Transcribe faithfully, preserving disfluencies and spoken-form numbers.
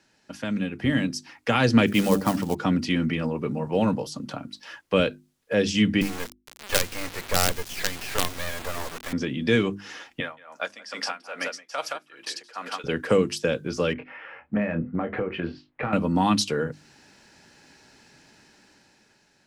effeminate appearance, guys might be more comfortable coming to you and being a little bit more vulnerable sometimes. But as you being this gigantic guy that's trained strongman and done all the things that you do, you know, I think sometimes that makes it tough for dudes to come to their coach that is like, man, my coach is kind of a monster.